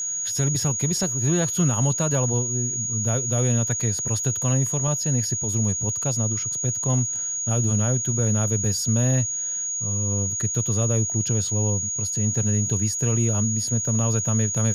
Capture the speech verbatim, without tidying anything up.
Chceli by sa, keby sa ľudia chcú namotať, alebo dajú, dajú aj na také sprostredkované informácie, nech si pozrú môj podcast Na dušok s Petkom, nájdu ho na YouTube, aj na webe es em e. Keď toto zadajú kľúčové slovo, proste internet im to vystrelí a my sme tam naozaj, tam je, tam je